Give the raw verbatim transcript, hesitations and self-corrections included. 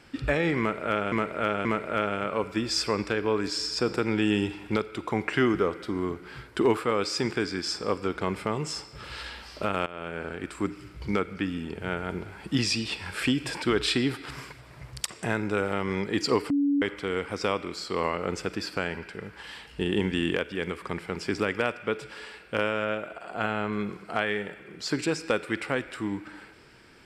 The aim um, um, uh, of this roundtable is certainly not to conclude or to, to offer a synthesis of the conference. Uh, it would not be an easy feat to achieve, and um, it's often quite uh, hazardous or unsatisfying to, in the, at the end of conferences like that. But uh, um, I suggest that we try to